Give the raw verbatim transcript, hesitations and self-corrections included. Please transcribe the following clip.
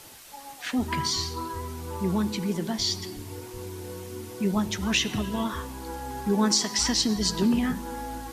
Focus. You want to be the best. You want to worship Allah. You want success in this dunya.